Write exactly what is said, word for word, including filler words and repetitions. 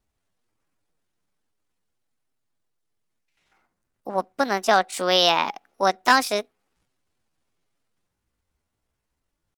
我不能叫追哎，我当时